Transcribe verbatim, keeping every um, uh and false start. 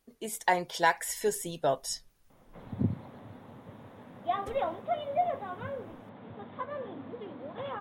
ist ein Klacks für Siebert. 야, 우리 엄청 힘들어. 나만 저 사람이 우리 뭐래야.